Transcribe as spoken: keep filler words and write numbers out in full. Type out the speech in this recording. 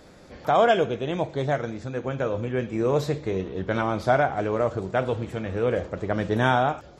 Hasta ahora lo que tenemos, que es la rendición de cuentas dos mil veintidós, es que el plan Avanzar ha logrado ejecutar dos millones de dólares, prácticamente nada.